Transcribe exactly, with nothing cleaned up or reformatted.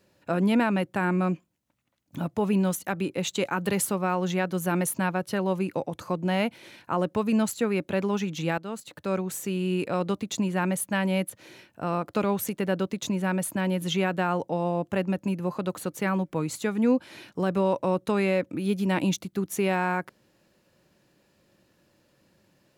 Nemáme tam povinnosť, aby ešte adresoval žiadosť zamestnávateľovi o odchodné, ale povinnosťou je predložiť žiadosť, ktorú si dotyčný zamestnanec, ktorou si teda dotyčný zamestnanec žiadal o predmetný dôchodok sociálnu poisťovňu, lebo to je jediná inštitúcia,